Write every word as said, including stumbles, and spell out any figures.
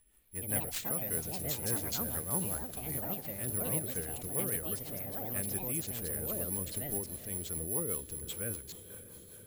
It never struck her that Miss Mezis had her own life to live and her own affairs to worry over, and that these affairs were the most important things in the world to Miss Mezis.